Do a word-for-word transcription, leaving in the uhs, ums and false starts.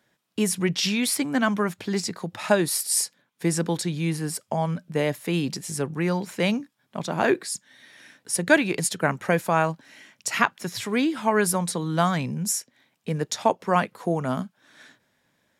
is reducing the number of political posts visible to users on their feed. This is a real thing, not a hoax. So go to your Instagram profile, tap the three horizontal lines in the top right corner.